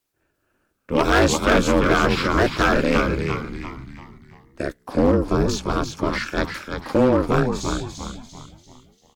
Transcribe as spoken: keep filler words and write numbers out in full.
Du hast ja sogar Schmetterling. Der Kohlreis war vor Schreck Kohlreis.